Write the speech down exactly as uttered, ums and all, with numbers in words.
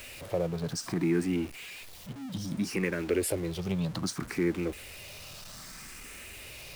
para los seres queridos y, y, y generándoles también sufrimiento, pues porque no,